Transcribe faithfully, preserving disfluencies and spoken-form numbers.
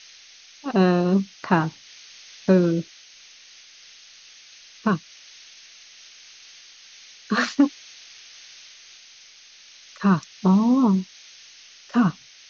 เออค่ะเออค่ะค่ะอ๋อค่ะ